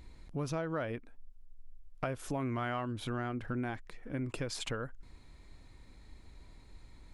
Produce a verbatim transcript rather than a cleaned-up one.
Was I right? I flung my arms around her neck and kissed her.